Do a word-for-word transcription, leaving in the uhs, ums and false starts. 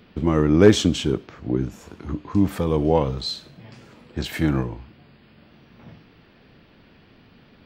My relationship with who fella was, his funeral.